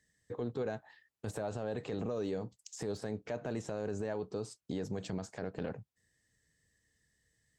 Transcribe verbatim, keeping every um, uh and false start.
cultura, usted va a saber que el rodio se usa en catalizadores de autos y es mucho más caro que el oro.